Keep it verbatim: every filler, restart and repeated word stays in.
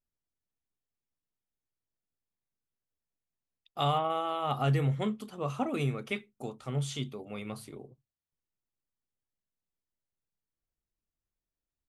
あー、あ、でも本当多分ハロウィンは結構楽しいと思いますよ。